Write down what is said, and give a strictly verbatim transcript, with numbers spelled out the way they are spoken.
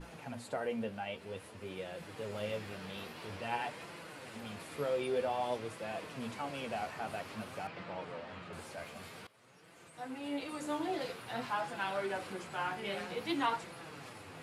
kind of starting the night with the, uh, the delay of the meet, did that, I mean, throw you at all? Was that, can you tell me about how that kind of got the ball rolling for the session? I mean, it was only like a half an hour we got pushed back, and it did not